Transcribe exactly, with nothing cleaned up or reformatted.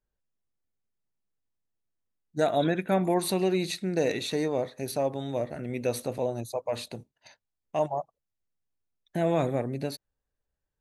Ya Amerikan borsaları için de şey var, hesabım var. Hani Midas'ta falan hesap açtım. Ama ne var var Midas.